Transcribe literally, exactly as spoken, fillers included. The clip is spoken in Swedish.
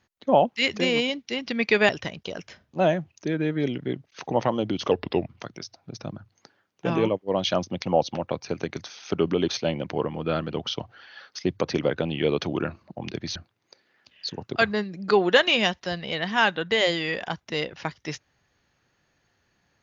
Ja, det, det, det, är inte, det är inte mycket väl enkelt. Nej, det är det vi vill, vill komma fram med budskapet om faktiskt. Det stämmer. Det är en ja. del av vår tjänst med Klimatsmart att helt enkelt fördubbla livslängden på dem och därmed också slippa tillverka nya datorer om det visar. Så det och den goda nyheten i det här då, det är ju att det faktiskt